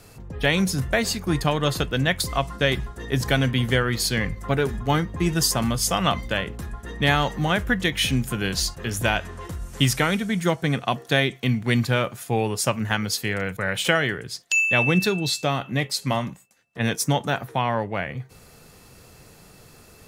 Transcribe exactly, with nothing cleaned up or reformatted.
James has basically told us that the next update is going to be very soon, but it won't be the Summer Sun update. Now, my prediction for this is that he's going to be dropping an update in winter for the Southern Hemisphere where Australia is. Now, winter will start next month, and it's not that far away.